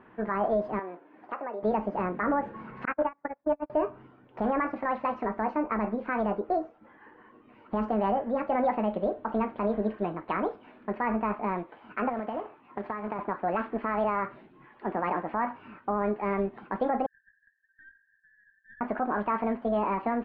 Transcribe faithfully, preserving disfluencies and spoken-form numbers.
weil ich, ähm, ich hatte mal die Idee, dass ich ähm, Bambus-Fahrräder produzieren möchte. Kennen ja manche von euch vielleicht schon aus Deutschland, aber die Fahrräder, die ich herstellen werde, die habt ihr noch nie auf der Welt gesehen. Auf dem ganzen Planeten gibt es die noch gar nicht. Und zwar sind das ähm, andere Modelle. Und zwar sind das noch so Lastenfahrräder und so weiter und so fort. Und ähm, aus dem Grund bin ich zu gucken, ob ich da vernünftige äh, Firmen